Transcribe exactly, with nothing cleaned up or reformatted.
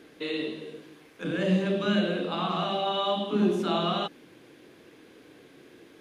रहबर आप सा